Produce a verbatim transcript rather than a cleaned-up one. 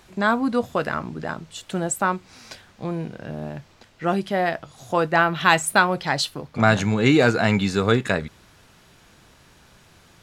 نبود و خودم بودم. تونستم اون راهی که خودم هستم و کشف کنم. مجموعه ای از انگیزه های قوی.